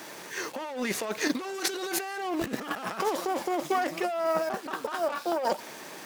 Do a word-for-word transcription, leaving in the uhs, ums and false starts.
Holy fuck! No, it's another Venom! Oh my god!